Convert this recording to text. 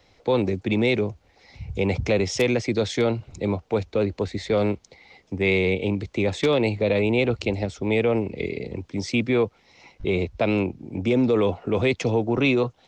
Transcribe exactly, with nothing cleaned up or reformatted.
Responde primero en esclarecer la situación. Hemos puesto a disposición de investigaciones, carabineros, quienes asumieron, eh, en principio, eh, están viendo los, los hechos ocurridos